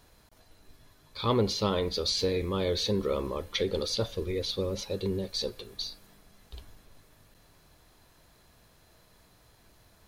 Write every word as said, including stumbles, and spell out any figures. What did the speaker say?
Common signs of Say-Meyer syndrome are trigonocephaly as well as head and neck symptoms.